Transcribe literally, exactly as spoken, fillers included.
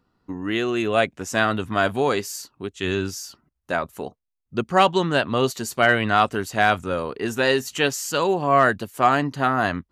really like the sound of my voice, which is doubtful. The problem that most aspiring authors have, though, is that it's just so hard to find time